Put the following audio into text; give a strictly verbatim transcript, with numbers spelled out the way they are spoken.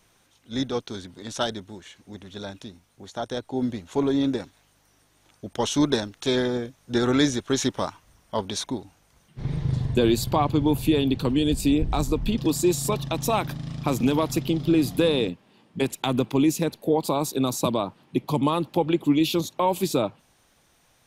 lead us to inside the bush with vigilante. We started combing, following them. We pursued them till they released the principal of the school. There is palpable fear in the community as the people say such attack has never taken place there. But at the police headquarters in Asaba, the command public relations officer